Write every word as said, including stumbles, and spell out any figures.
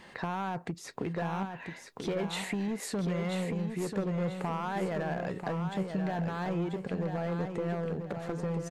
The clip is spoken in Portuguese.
CAPES, cuidar, CAPES, cuidar, que é difícil, que né? É difícil, envia pelo né? meu pai, era, a gente tinha que enganar ele para levar ele até para fazer um exame.